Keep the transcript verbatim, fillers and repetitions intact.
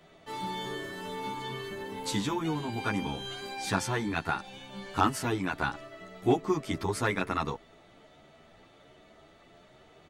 地上用の他にも車載型、艦載型、航空機搭載型など